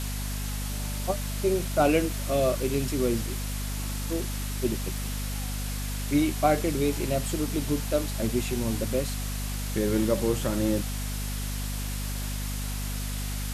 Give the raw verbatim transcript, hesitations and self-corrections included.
Not think talent uh, agency wisely. So very effective. We parted ways in absolutely good terms. I wish him all the best. Farewell का post आने